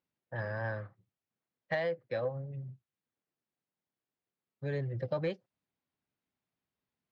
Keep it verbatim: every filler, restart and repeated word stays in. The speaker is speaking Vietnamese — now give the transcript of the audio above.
À, thế kiểu violin thì tôi có biết.